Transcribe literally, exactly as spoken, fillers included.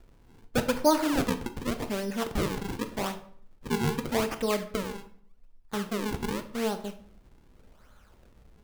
But before he returned home, before he walked toward him, and he, wherever.